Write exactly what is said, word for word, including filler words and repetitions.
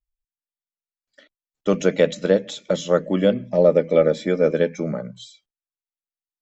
Tots aquests drets es recullen a la Declaració de Drets Humans.